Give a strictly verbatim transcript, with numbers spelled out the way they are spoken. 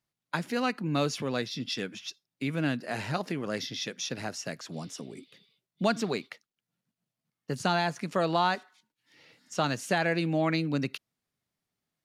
I feel like most relationships, even a, a healthy relationship, should have sex once a week. Once a week. That's not asking for a lot. It's on a Saturday morning when the